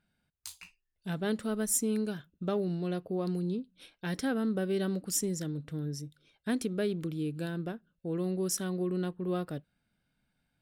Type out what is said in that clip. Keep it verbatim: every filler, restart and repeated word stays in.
Abantu abasinga bawummula ku Wamunyi ate abamu babeera mu kusinza Mutonzi anti Bayibuli egamba olongoosanga olunaku lwa Katonda.